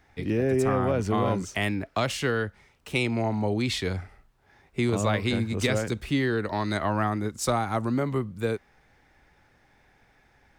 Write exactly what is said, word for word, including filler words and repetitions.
yeah, at the time. Yeah, it was, it um, was. And Usher came on Moesha. He was oh, like, okay. he That's guest right. appeared on the, around it. So I, I remember that